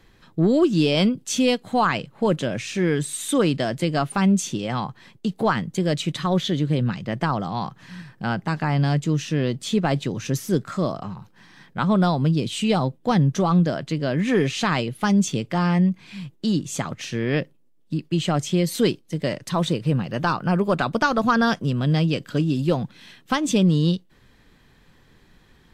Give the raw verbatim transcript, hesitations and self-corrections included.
无盐切块或者是碎的这个番茄哦，一罐，这个去超市就可以买得到了哦。呃，大概呢就是七百九十四克啊、哦。然后呢，我们也需要罐装的这个日晒番茄干一小匙，一必须要切碎，这个超市也可以买得到。那如果找不到的话呢，你们呢也可以用番茄泥。